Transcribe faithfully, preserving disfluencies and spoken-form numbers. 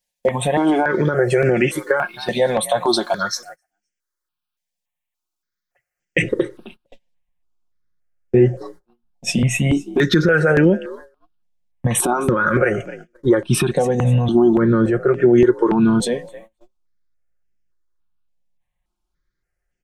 Me gustaría llegar una mención honorífica y serían los tacos de canasta. Sí, sí, sí. De hecho, ¿sabes algo? Me está dando hambre. Y aquí cerca venden unos muy buenos. Yo creo que voy a ir por unos, ¿eh?